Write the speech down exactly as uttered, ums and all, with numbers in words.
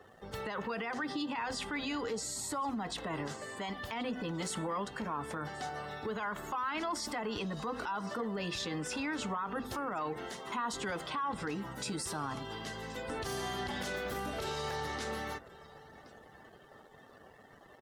that whatever He has for you is so much better than anything this world could offer. With our final study in the book of Galatians, here's Robert Furrow, pastor of Calvary, Tucson.